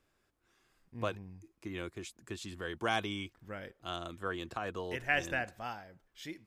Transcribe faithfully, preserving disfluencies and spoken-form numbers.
but mm-hmm. you know, because because she's very bratty, right? Um, very entitled. It has and, that vibe. She